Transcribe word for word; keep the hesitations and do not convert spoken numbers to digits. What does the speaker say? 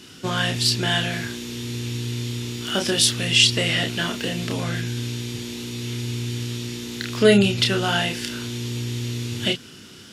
Lives matter. Others wish they had not been born. Clinging to life, I